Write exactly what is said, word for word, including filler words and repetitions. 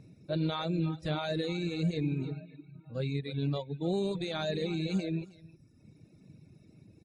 أنعمت عليهم غير المغضوب عليهم